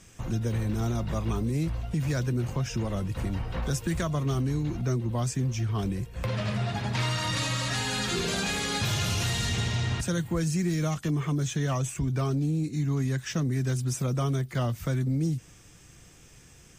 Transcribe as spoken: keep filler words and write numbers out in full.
لدرهنانا برنامه إفيادة من خوش ورادكين تسبيكا برنامه ودنقو باسين جيهاني سرك وزير عراقي محمد شيع السوداني إلو يكشم يدز بسردانك فرمي